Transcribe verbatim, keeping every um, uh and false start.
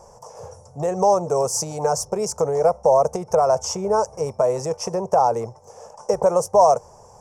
Nel mondo si inaspriscono i rapporti tra la Cina e i paesi occidentali. E per lo sport